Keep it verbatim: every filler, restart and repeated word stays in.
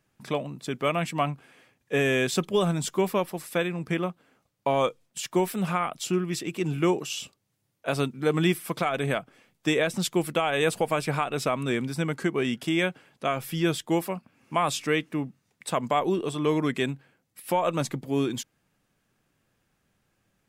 klovn til et børnearrangement. Øh, så bryder han en skuffe op for at få fat i nogle piller, og skuffen har tydeligvis ikke en lås. Altså, lad mig lige forklare det her. Det er sådan en skuffe, der jeg tror faktisk, jeg har det samme derhjemme. Det er sådan, at man køber i IKEA. Der er fire skuffer. Meget straight. Du tager dem bare ud, og så lukker du igen. For at man skal bryde en